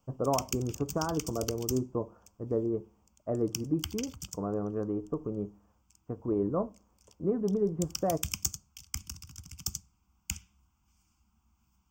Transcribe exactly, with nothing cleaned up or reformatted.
e però a temi sociali, come abbiamo detto, e degli L G B T, come abbiamo già detto, quindi c'è quello. Nel duemiladiciassette